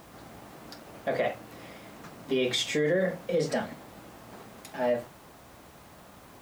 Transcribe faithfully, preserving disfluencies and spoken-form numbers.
Okay, the extruder is done. I've